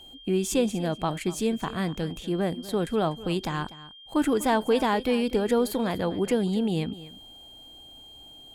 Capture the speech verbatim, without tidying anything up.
与现行的保释金法案等提问做出了回答。霍楚在回答对于德州送来的无证移民